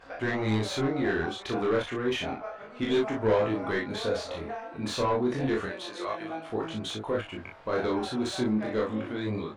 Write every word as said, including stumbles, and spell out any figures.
During the ensuing years, till the Restoration, he lived abroad in great necessity, and saw with indifference his opulent fortune sequestered by those who assumed the government of England.